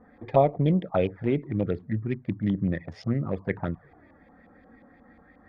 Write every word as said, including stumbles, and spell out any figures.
Am Tag nimmt Alfred immer das übrig gebliebene Essen aus der Kantine.